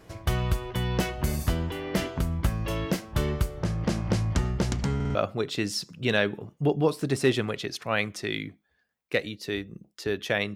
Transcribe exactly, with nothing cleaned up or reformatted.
Which is, you know, what what's the decision which it's trying to get you to to change?